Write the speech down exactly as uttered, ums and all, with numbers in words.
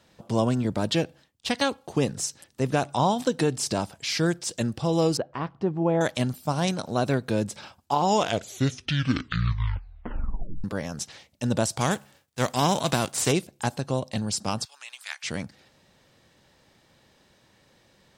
Blowing your budget? Check out Quince. They've got all the good stuff, shirts and polos, activewear, and fine leather goods, all at fifty to eighty brands. And the best part? They're all about safe, ethical, and responsible manufacturing.